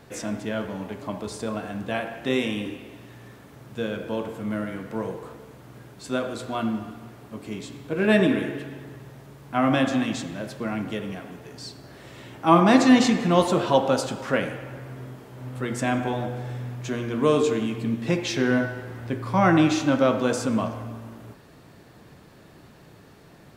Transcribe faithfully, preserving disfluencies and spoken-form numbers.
Santiago de Compostela, and that day the boat ephemeral broke. So that was one occasion. But at any rate, our imagination, that's where I'm getting at with this. Our imagination can also help us to pray. For example, during the Rosary, you can picture the coronation of our Blessed Mother.